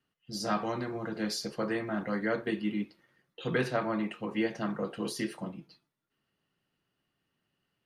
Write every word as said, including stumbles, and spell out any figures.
زبان مورد استفاده من را یاد بگیرید تا بتوانید هویتم را توصیف کنید.